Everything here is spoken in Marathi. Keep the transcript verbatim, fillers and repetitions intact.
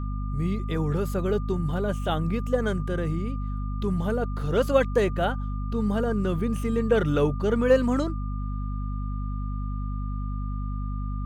मी एवढं सगळं तुम्हाला सांगितल्यानंतरही तुम्हाला खरंच वाटतंय का तुम्हाला नवीन सिलिंडर लवकर मिळेल म्हणून?